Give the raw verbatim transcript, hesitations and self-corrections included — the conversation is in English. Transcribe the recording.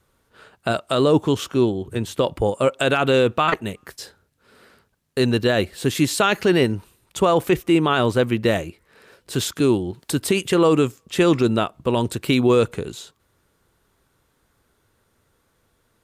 uh, a local school in Stockport had had her bike nicked in the day. So she's cycling in twelve, fifteen miles every day to school to teach a load of children that belong to key workers